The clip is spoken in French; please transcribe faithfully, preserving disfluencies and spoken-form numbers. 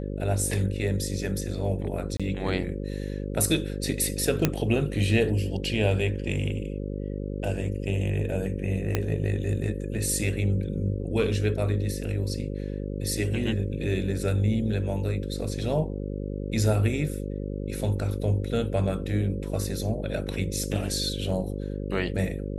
à la cinquième, sixième saison, on pourra dire Oui. que... Parce que c'est c'est- c'est un peu le problème que j'ai aujourd'hui avec les, avec les, avec les, les, les, les, les- les séries. Ouais, je vais parler des séries aussi. Les séries, Mhm. les, les animes, les mangas et tout ça. Ces gens, ils arrivent, ils font carton plein pendant deux ou trois saisons et après ils Mhm. disparaissent. Genre, Oui. mais